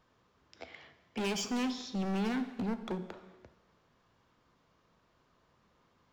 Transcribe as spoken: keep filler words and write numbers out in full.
песня химия ютуб